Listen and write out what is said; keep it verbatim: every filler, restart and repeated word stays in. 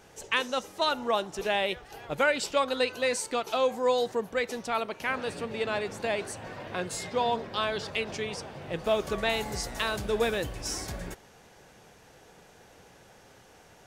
And the fun run today. A very strong elite list got overall from Britain, Tyler McCandless from the United States, and strong Irish entries in both the men's and the women's.